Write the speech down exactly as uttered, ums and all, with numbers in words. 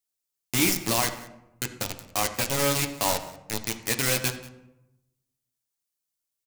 These large systems are generally solved using iterative